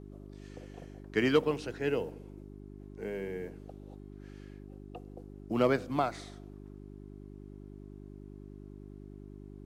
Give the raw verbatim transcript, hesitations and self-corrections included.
Querido consejero, eh, una vez más,